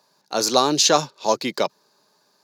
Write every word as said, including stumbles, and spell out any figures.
Azlan Shah hockey cup